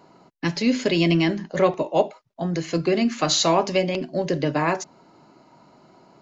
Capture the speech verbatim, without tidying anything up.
Natuerferieningen roppe op om de fergunning foar sâldwinning ûnder de waard te hâlden.